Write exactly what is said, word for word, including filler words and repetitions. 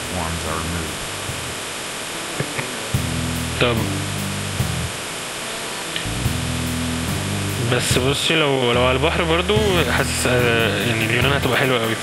forms are removed. طب بس بصي لو لو على البحر برضو حاسس يعني اليونان هتبقى حلوة قوي.